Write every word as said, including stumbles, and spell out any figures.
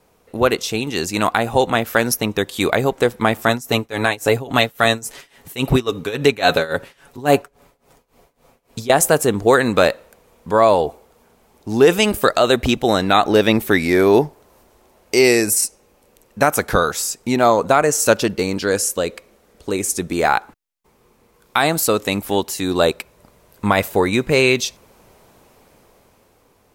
what it changes. You know, I hope my friends think they're cute. I hope they're, my friends think they're nice. I hope my friends think we look good together. Like, yes, that's important, but bro, living for other people and not living for you is, that's a curse. You know, that is such a dangerous, like, place to be at. I am so thankful to, like, my For You page.